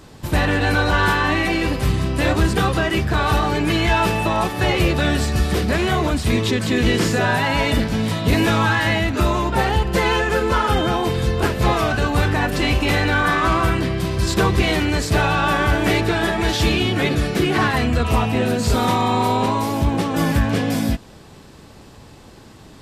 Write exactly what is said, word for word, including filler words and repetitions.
Better than alive. There was nobody calling me up for favors, and no one's future to decide. You know I'd go back there tomorrow, but for the work I've taken on, stoking the Star Maker machinery behind the popular song.